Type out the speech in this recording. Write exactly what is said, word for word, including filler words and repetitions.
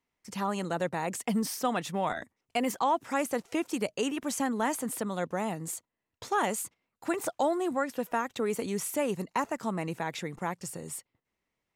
Italian leather bags, and so much more. And is all priced at fifty to eighty percent less than similar brands. Plus, Quince only works with factories that use safe and ethical manufacturing practices.